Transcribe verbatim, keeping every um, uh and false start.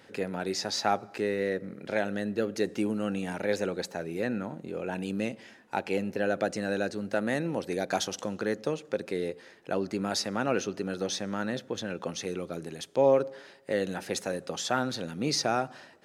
Que Marisa sap que realment d'objectiu no n'hi ha res de lo que està dient, no? Jo l'anime a que entre a la pàgina de l'Ajuntament, ens diga casos concretos, perquè l'última setmana o les últimes dues setmanes pues, en el Consell Local de l'Esport, en la festa de Tots Sants, en la missa,